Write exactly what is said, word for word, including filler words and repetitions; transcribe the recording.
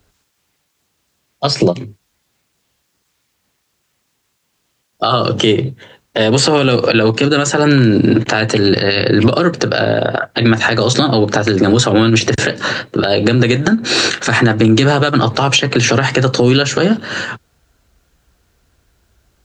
اصلا. اه اوكي. آه بص، هو لو لو الكبده مثلا بتاعت ال- آه، البقر بتبقى اجمد حاجه اصلا، او بتاعت الجاموس عموما مش تفرق، بتبقى جامده جدا. فاحنا بنجيبها بقى، بنقطعها بشكل شرايح كده طويله شويه.